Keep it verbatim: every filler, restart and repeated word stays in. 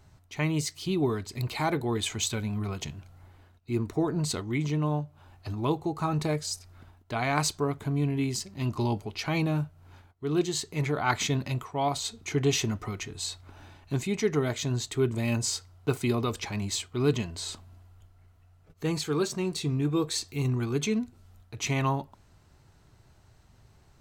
Chinese keywords and categories for studying religion, the importance of regional and local context, diaspora communities and global China, religious interaction and cross-tradition approaches, and future directions to advance the field of Chinese religions. Thanks for listening to New Books in Religion, a channel